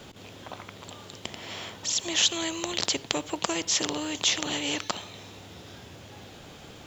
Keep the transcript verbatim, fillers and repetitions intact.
смешной мультик попугай целует человека